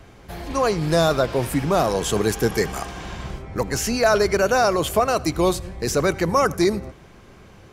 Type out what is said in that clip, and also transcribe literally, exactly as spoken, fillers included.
No hay nada confirmado sobre este tema. Lo que sí alegrará a los fanáticos es saber que Martin